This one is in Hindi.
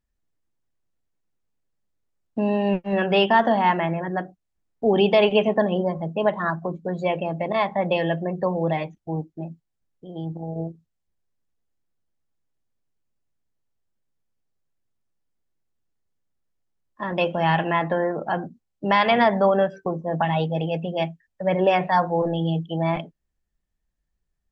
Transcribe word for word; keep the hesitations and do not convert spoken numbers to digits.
हम्म देखा तो है मैंने, मतलब पूरी तरीके से तो नहीं कह सकते, बट हाँ कुछ कुछ जगह पे ना ऐसा डेवलपमेंट तो हो रहा है स्कूल्स में कि वो। हाँ देखो यार, मैं तो अब मैंने ना दोनों स्कूल्स में पढ़ाई करी है, ठीक है, तो मेरे लिए ऐसा वो नहीं है कि मैं